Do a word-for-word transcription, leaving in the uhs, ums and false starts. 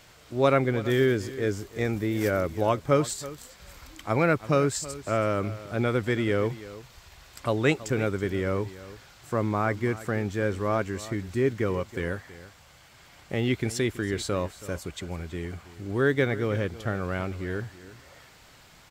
what I'm going to do is, is in the uh, blog post, I'm going to post um, another video, a link to another video from my good friend Jez Rogers, who did go up there. And you can see for yourself if that's what you want to do. We're going to go ahead and turn around here.